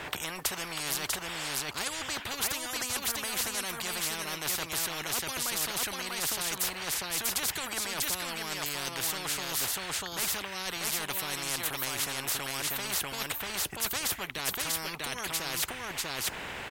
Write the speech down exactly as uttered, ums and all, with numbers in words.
into the music, to the music. I will be posting all the information that I'm giving out on this episode up on my social media sites. So just go give me a follow on the uh, the socials. The socials makes it a lot easier to find the information. So on Facebook, Facebook, it's facebook dot com forward slash